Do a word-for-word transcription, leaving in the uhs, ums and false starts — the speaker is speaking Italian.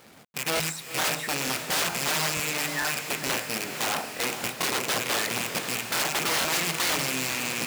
che spazio in fa non è neanche creatività, e ti spiego perché. Praticamente